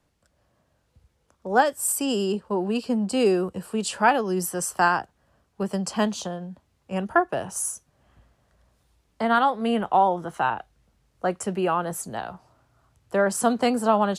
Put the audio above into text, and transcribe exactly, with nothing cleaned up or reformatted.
Let's see what we can do if we try to lose this fat with intention and purpose. And I don't mean all of the fat. Like, to be honest, no. There are some things that I want to